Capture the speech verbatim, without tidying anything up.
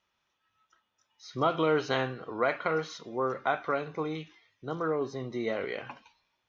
Smugglers and wreckers were apparently numerous in the area.